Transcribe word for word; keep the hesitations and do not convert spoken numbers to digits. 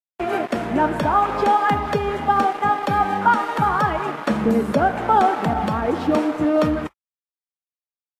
Làm sao cho anh đi vào nắng ấm mát mãi, để giấc mơ đẹp mãi trong tương